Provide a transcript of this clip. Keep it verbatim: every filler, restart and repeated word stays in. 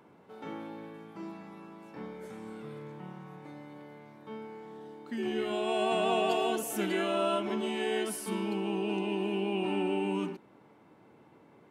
К яслям несут